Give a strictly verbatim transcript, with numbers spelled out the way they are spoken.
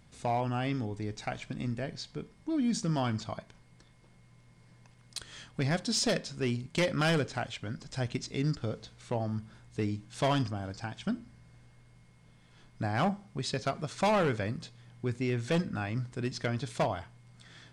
file name or the attachment index, but we'll use the MIME type. We have to set the get mail attachment to take its input from the find mail attachment. Now we set up the fire event with the event name that it's going to fire.